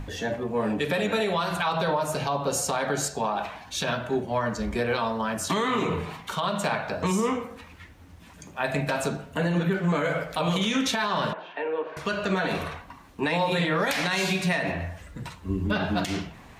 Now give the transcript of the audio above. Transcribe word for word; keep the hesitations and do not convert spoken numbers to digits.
Shampoo horn. If anybody wants out there wants to help us cyber squat shampoo horns and get it online streaming, mm. contact us. Mm-hmm. I think that's a and then we can promote it. A huge challenge. And we'll split the money. ninety, well, you're rich. ninety ten.